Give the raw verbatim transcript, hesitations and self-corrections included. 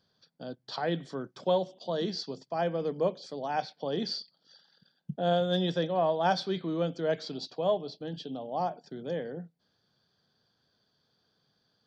uh, tied for twelfth place with five other books for last place. Uh, then you think, well, last week we went through Exodus twelve. It's mentioned a lot through there.